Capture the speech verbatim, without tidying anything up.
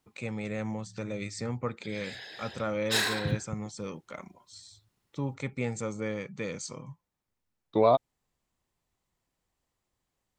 que miremos televisión porque a través de esa nos educamos. ¿Tú qué piensas de, de eso? ¿Tú